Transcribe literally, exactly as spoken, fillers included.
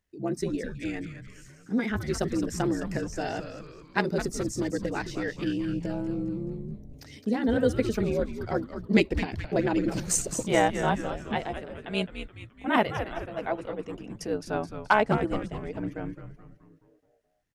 once a year, and I might have to do something in the summer because uh, I haven't posted since my birthday last year, and um, yeah, none of those pictures from New York are, are make the cut, like not even close. So. Yeah, no, I feel it. I, I feel it. I mean, when I had Instagram, I feel like I was overthinking too, so I completely understand where you're coming from.